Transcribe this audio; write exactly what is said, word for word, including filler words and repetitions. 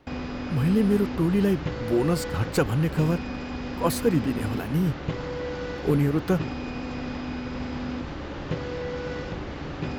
मैले मेरो टोलीलाई बोनस घट्छ भन्ने खबर कसरी दिने होला नि? उनीहरू त